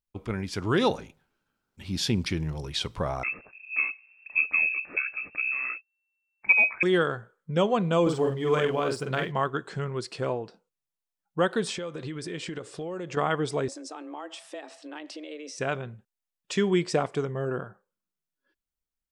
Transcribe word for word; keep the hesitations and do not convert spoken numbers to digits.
open. And he said, really? He seemed genuinely surprised. Clear. No one knows where Muley was the night Margaret Kuhn was killed. Records show that he was issued a Florida driver's license on March fifth, nineteen eighty-seven, two weeks after the murder.